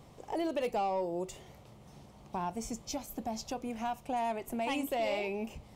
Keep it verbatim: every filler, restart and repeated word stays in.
A little bit of gold. Wow, this is just the best job you have, Claire. It's amazing. Thank you.